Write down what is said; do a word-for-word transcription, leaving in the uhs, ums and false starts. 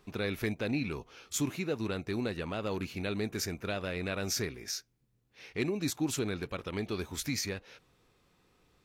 contra el fentanilo, surgida durante una llamada originalmente centrada en aranceles. En un discurso en el Departamento de Justicia,